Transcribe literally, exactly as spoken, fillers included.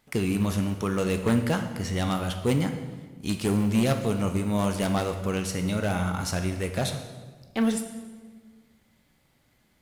que vivimos en un pueblo de Cuenca que se llama Gascueña y que un día pues nos vimos llamados por el Señor a, a salir de casa. Hemos